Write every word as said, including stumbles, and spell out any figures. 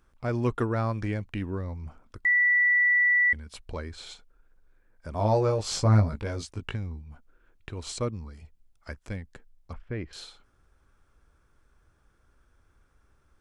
I look around the empty room, the in its place, and all else silent as the tomb, till suddenly I think a face.